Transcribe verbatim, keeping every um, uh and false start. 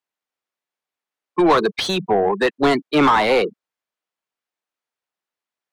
Who are the people that went M I A?